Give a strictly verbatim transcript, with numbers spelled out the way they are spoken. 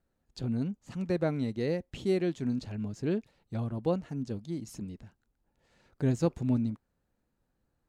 저는 상대방에게 피해를 주는 잘못을 여러 번 한 적이 있습니다. 그래서 부모님